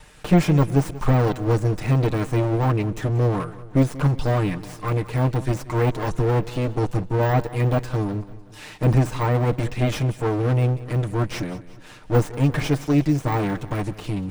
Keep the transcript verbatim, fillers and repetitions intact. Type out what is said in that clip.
Execution of this prelate was intended as a warning to more, whose compliance, on account of his great authority both abroad and at home, and his high reputation for learning and virtue, was anxiously desired by the king.